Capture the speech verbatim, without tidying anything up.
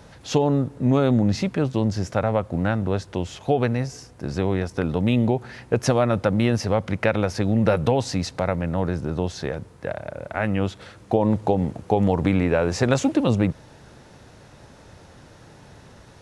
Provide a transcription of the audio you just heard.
Son nueve municipios donde se estará vacunando a estos jóvenes desde hoy hasta el domingo. Esta semana también se va a aplicar la segunda dosis para menores de doce años con comorbilidades. En las últimas veinte